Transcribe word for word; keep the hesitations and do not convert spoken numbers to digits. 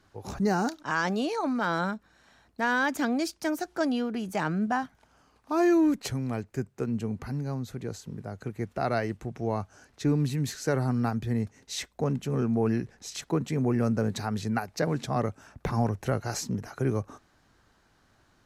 뭐 하냐? 아니 엄마, 나 장례식장 사건 이후로 이제 안 봐. 아유 정말 듣던 중 반가운 소리였습니다. 그렇게 딸아이 부부와 점심 식사를 하는 남편이 식곤증을 몰 식곤증이 몰려온다면 잠시 낮잠을 청하러 방으로 들어갔습니다. 그리고